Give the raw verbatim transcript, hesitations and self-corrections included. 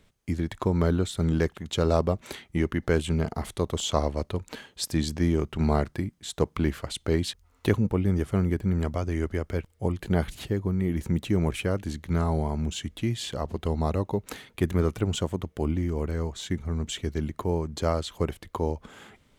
ιδρυτικό μέλος των Electric Jalaba, οι οποίοι παίζουν αυτό το Σάββατο στις δύο του Μάρτη στο Plifa Space και έχουν πολύ ενδιαφέρον γιατί είναι μια μπάντα η οποία παίρνει όλη την αρχαίγονη ρυθμική ομορφιά της γκνάουα μουσικής από το Μαρόκο και τη μετατρέπουν σε αυτό το πολύ ωραίο σύγχρονο ψυχεδελικό jazz χορευτικό